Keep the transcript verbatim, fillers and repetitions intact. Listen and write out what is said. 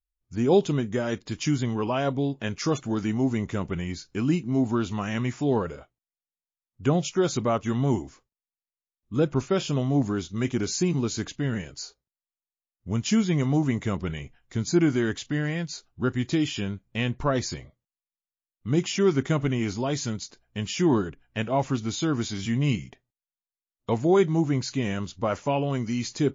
The ultimate guide to choosing reliable and trustworthy moving companies. Elite Movers Miami, Florida. Don't stress about your move. Let professional movers make it a seamless experience. When choosing a moving company, consider their experience, reputation, and pricing. Make sure the company is licensed, insured, and offers the services you need. Avoid moving scams by following these tips.